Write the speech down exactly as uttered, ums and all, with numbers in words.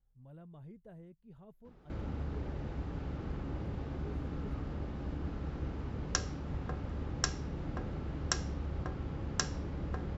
मला माहीत आहे की हा फोन